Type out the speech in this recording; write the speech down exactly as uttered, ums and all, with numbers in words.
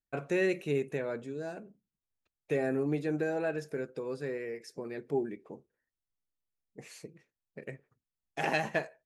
Aparte de que te va a ayudar, te dan un millón de dólares, pero todo se expone al público.